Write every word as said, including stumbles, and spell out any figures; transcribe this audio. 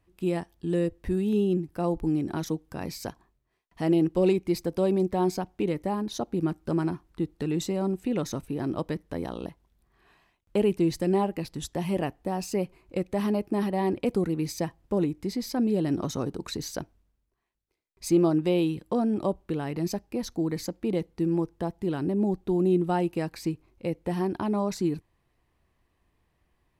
ja Le Puyin kaupungin asukkaissa. Hänen poliittista toimintaansa pidetään sopimattomana tyttölyseon filosofian opettajalle. Erityistä närkästystä herättää se, että hänet nähdään eturivissä poliittisissa mielenosoituksissa. Simone Veil on oppilaidensa keskuudessa pidetty, mutta tilanne muuttuu niin vaikeaksi, että hän anoo siirtyä.